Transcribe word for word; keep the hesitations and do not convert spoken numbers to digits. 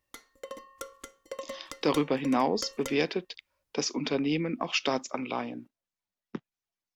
Darüber hinaus bewertet das Unternehmen auch Staatsanleihen.